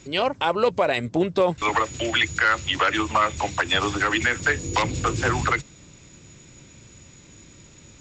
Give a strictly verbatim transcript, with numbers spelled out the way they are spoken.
Señor, hablo para En Punto. Obra Pública y varios más compañeros de gabinete, vamos a hacer un recurso